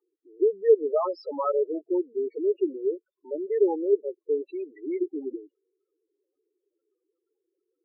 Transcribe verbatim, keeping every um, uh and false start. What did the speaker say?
दिव्य विवाह समारोह को देखने के लिए मंदिरों में भक्तों की भीड़ उमड़ी।